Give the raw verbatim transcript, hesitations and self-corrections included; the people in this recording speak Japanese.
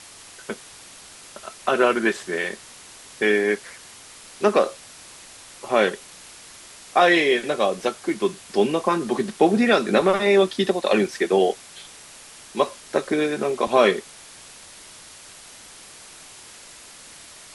あるあるですね。えー、なんか、はい。あ、いえいえ、なんか、ざっくりとどんな感じ、僕、ボブ・ディランって名前は聞いたことあるんですけど、全く、なんか、はい。